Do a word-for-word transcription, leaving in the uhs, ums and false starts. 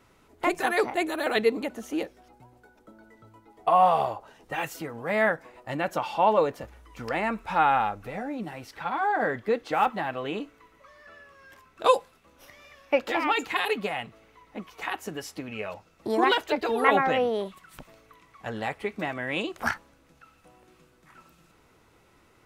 Take that okay. out, take that out. I didn't get to see it. Oh, that's your rare, and that's a holo. It's a Drampa. Very nice card. Good job, Natalie. Oh, hey, there's my cat again. And cat's in the studio. Who left the door memory. open? Electric memory.